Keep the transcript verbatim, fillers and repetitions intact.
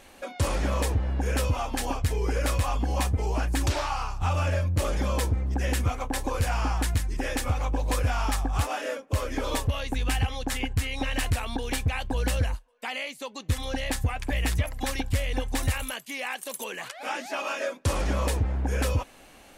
Sokola.